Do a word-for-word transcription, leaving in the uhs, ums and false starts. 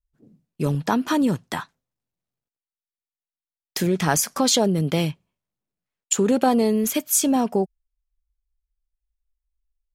영 딴판이었다. 둘 다 수컷이었는데 조르바는 새침하고